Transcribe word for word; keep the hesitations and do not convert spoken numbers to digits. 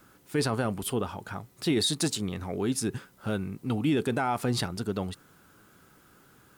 非常非常不错的好康。这也是这几年我一直很努力的跟大家分享这个东西。